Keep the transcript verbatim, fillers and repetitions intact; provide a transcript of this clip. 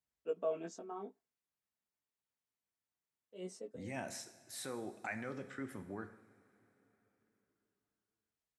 the bonus amount, basically? Yes. So I know the proof of work